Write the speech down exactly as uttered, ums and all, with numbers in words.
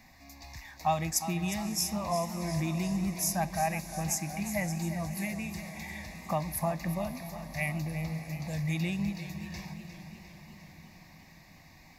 Our experience of dealing with Sakar Aquacity has been a very comfortable, and uh, the dealing